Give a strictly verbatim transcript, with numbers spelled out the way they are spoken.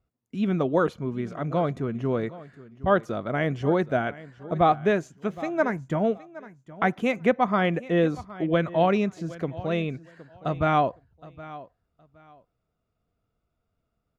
even the worst movies, I'm going to enjoy parts of. And I enjoyed that about this. The thing that I don't, I can't get behind is when audiences complain about